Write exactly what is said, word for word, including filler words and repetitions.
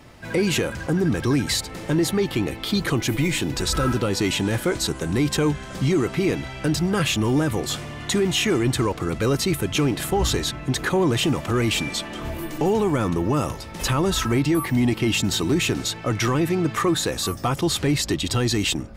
Asia and the Middle East, and is making a key contribution to standardization efforts at the NATO, European and national levels to ensure interoperability for joint forces and coalition operations. All around the world, Thales radio communication solutions are driving the process of battlespace digitization.